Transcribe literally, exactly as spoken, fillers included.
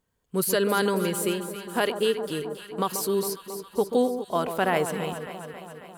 مسلمانوں میں سے ہر ایک کے مخصوص حقوق اور فرائض ہیں۔